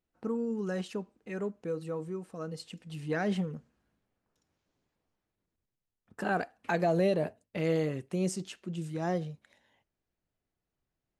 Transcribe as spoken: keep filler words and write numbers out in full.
pro leste eu- europeu. Tu já ouviu falar nesse tipo de viagem, mano? Cara, a galera é, tem esse tipo de viagem